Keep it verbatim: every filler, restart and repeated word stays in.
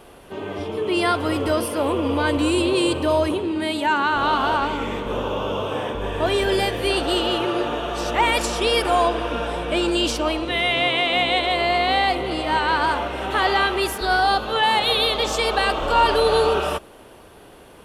Bia voi doso mani doimeya Oyu levim sheshirom eini shoimeya Ala misrob veil shibakolus